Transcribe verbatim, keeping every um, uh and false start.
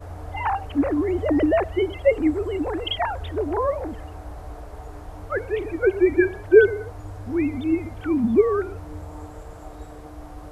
Memories and the message that you really want to shout to the world. I think the biggest thing we need to learn